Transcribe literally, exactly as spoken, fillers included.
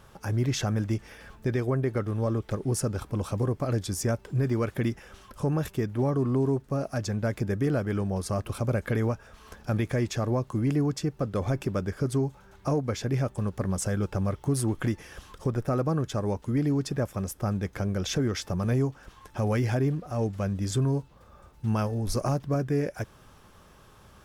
امیر شامل دي. د دې غونډې ګډونوالو تر اوسه د خپل خبرو په اړه جزئیات نه دی ورکړي، خو مخکې دواړو لورو په اجنډا کې د بیلابېلو موضوعاتو خبره کړې و. امریکایي چارواکو ویلي و چې په دوحه کې به د ښځو او بشري حقوقو پر مسایلو تمرکز وکړي، خو د طالبانو چارواکو ویلي و چې د افغانستان د کنګل شویو شتمنیو، هوایي حریم او بندیزونو موضوعات باندې